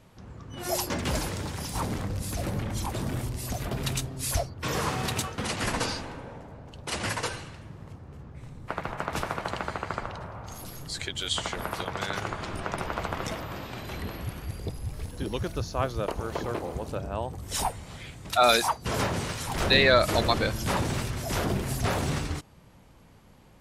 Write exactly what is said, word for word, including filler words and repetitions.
This kid just jumped on me. Dude, look at the size of that first circle. What the hell? Uh, they, uh, oh my bad.